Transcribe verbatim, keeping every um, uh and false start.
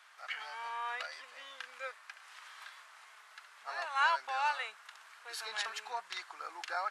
Ai, que lindo. Olha lá o pólen. Isso que a gente chama de corbícula, lugar